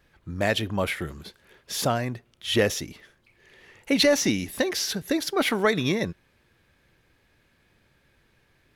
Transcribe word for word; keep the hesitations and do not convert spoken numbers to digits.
Magic Mushrooms. Signed, Jesse. Hey, Jesse, thanks, thanks so much for writing in.